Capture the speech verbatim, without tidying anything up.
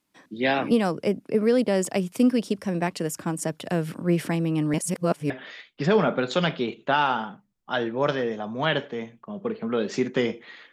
Yeah. You know, it, it really does. I think we keep coming back to this concept of reframing and re- Quizá una persona que está al borde de la muerte, como por ejemplo decirte,